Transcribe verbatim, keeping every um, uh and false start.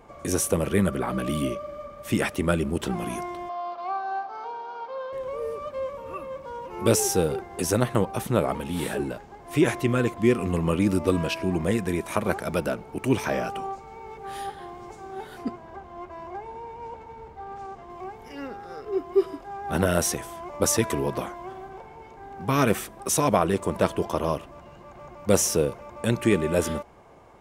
إذا استمرينا بالعملية في احتمال يموت المريض، بس إذا نحن وقفنا العملية هلأ في احتمال كبير إنه المريض يضل مشلول وما يقدر يتحرك أبداً وطول حياته. أنا آسف بس هيك الوضع. بعرف صعب عليكم تاخدوا قرار، بس أنتوا يلي لازم